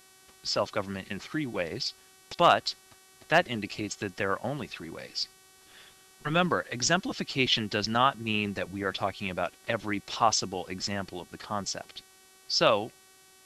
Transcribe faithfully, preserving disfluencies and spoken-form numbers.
self-government in three ways, but that indicates that there are only three ways. Remember, exemplification does not mean that we are talking about every possible example of the concept. So,